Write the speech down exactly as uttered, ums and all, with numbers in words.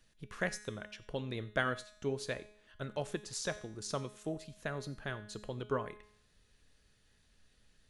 He pressed the match upon the embarrassed D'Orsay and offered to settle the sum of forty thousand pounds upon the bride.